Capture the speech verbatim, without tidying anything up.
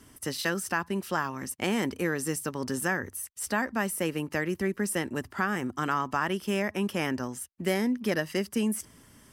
to show-stopping flowers and irresistible desserts. Start by saving thirty-three percent with Prime on all body care and candles. Then get a fifteen